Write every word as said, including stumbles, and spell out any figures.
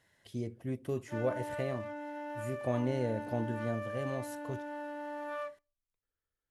qui est plutôt, tu vois, effrayant, vu qu'on est, euh, qu'on devient vraiment scotché